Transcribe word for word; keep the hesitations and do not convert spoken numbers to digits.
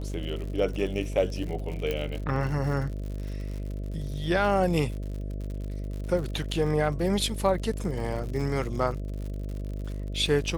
seviyorum. Biraz gelenekselciyim o konuda yani. Yani tabii Türk yemeği yani benim için fark etmiyor ya. Bilmiyorum ben. Şeye çok